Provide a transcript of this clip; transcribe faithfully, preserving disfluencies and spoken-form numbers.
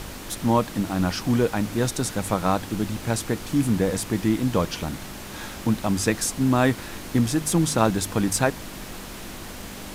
Mord in einer Schule ein erstes Referat über die Perspektiven der S P D in Deutschland. Und am sechsten Mai im Sitzungssaal des Polizei